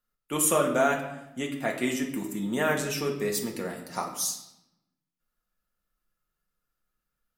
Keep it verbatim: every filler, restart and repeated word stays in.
دو سال بعد یک پکیج دو فیلمی عرضه شد به اسم گرند هاوس.